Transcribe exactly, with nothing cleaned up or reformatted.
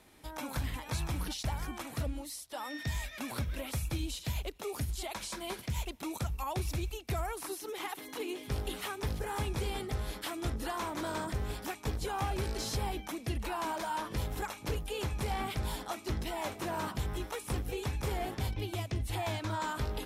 Brauche Hash, brauche Stecher, brauche Mustang. Brauche Prestige, ich brauche das Checkschnitt. Ich brauche alles wie die Girls aus dem Heftli. Ich hab ne Freundin, hab no Drama. Wegen der Joy und der Shape und der Gala. Frag Brigitte oder Petra, die wissen weiter bei jedem Thema.